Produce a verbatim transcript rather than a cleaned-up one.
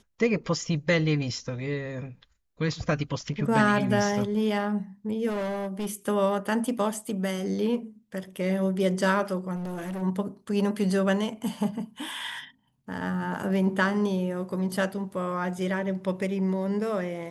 Te che posti belli hai visto? Che... Quali sono stati i posti più belli che hai Guarda, visto? Elia, io ho visto tanti posti belli perché ho viaggiato quando ero un po' pochino più giovane. A vent'anni ho cominciato un po' a girare un po' per il mondo